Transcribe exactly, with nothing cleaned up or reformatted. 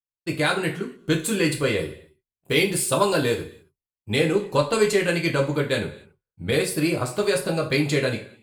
క్యాబినెట్లు పెచ్చులు లేచిపోయాయి, paint సమంగా లేదు. నేను కొత్తవి చేయడానికి డబ్బు కట్టాను, మేస్త్రి అస్తవ్యస్తంగా పెయింట్ చేయడానికి!